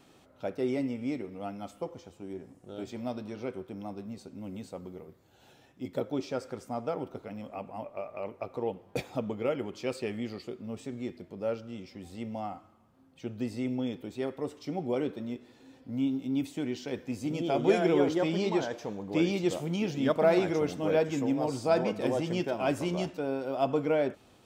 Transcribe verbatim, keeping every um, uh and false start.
Хотя я не верю, но они настолько сейчас уверены. Да. То есть им надо держать, вот им надо низ, ну, низ обыгрывать. И какой сейчас Краснодар, вот как они Акрон обыграли, вот сейчас я вижу, что, ну, Сергей, ты подожди, еще зима, еще до зимы. То есть я просто к чему говорю, это не... Не, не все решает. Ты «Зенит» не, обыгрываешь, я, я, я ты, понимаю, едешь, говорите, ты едешь да. в Нижний, я проигрываешь ноль один, не можешь забить, а «Зенит», а «Зенит» да. обыграет